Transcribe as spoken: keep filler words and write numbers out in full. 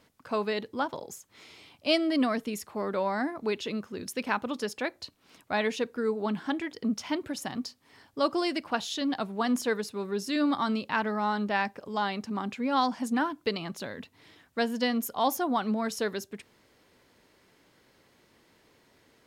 COVID levels. In the Northeast Corridor, which includes the Capital District, ridership grew one hundred ten percent. Locally, the question of when service will resume on the Adirondack line to Montreal has not been answered. Residents also want more service between